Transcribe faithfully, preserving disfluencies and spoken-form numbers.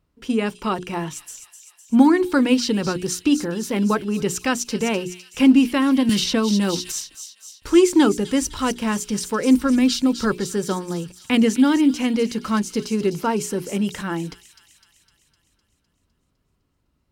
P F Podcasts. More information about the speakers and what we discussed today can be found in the show notes. Please note that this podcast is for informational purposes only and is not intended to constitute advice of any kind.